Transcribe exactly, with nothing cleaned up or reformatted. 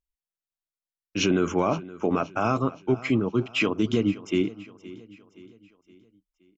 Je ne vois, pour ma part, aucune rupture d'égalité